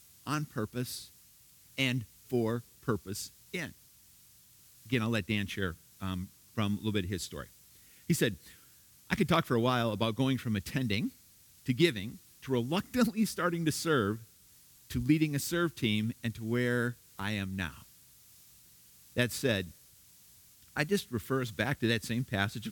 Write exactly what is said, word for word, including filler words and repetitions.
on purpose and for purpose in. Again, I'll let Dan share um, from a little bit of his story. He said, I could talk for a while about going from attending to giving to reluctantly starting to serve to leading a serve team and to where I am now. That said, I just refer us back to that same passage of